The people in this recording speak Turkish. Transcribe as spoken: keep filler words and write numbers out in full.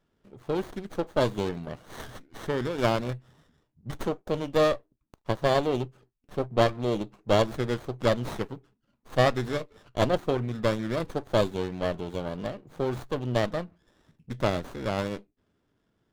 Forest gibi çok fazla oyun var. Şöyle yani birçok konuda hatalı olup, çok bug'lı olup, bazı şeyleri çok yanlış yapıp sadece ana formülden yürüyen çok fazla oyun vardı o zamanlar. Forest da bunlardan bir tanesi. Yani